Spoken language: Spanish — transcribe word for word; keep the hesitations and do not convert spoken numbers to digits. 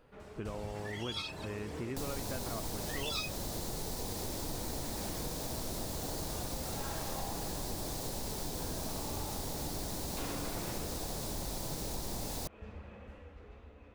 Pero bueno, eh, teniendo la mitad del trabajo hecho.